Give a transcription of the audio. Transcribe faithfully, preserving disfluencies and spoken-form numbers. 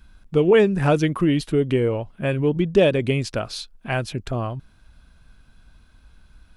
"The wind has increased to a gale, and will be dead against us," answered Tom.